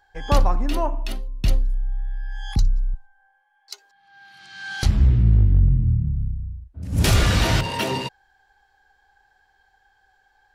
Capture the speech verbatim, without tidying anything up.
Et pas vaguement.